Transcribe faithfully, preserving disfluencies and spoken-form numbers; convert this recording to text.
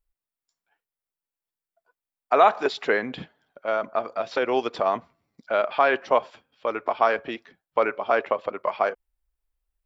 I like this trend. Um, I, I say it all the time. Uh, higher trough followed by higher peak, followed by higher trough, followed by higher